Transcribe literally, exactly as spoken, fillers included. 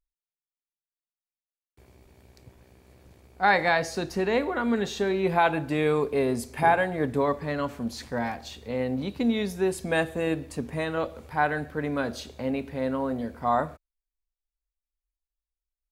Alright guys, so today what I'm going to show you how to do is pattern your door panel from scratch. And you can use this method to panel, pattern pretty much any panel in your car.